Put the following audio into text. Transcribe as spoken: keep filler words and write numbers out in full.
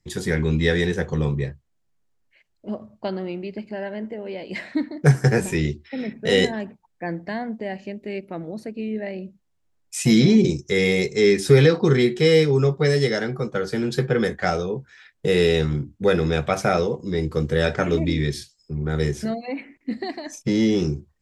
mucho si algún día vienes a Colombia. Oh, cuando me invites, claramente voy a ir. No Sí. sé, me Eh, suena a cantante, a gente famosa que vive ahí, ¿o no? Sí, eh, eh, suele ocurrir que uno puede llegar a encontrarse en un supermercado. eh, bueno, me ha pasado, me encontré a ¿En Carlos serio? Vives una vez. No es. Sí,